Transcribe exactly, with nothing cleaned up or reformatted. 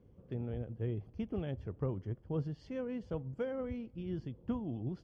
In the Key to Nature project was a series of very easy tools